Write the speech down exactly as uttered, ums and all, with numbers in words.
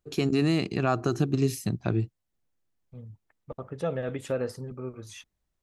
Kendini rahatlatabilirsin tabii. Hı. Bakacağım ya, bir çaresini buluruz.